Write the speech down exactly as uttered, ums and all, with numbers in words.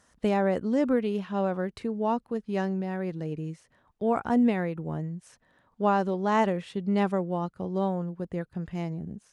They are at liberty, however, to walk with young married ladies or unmarried ones, while the latter should never walk alone with their companions.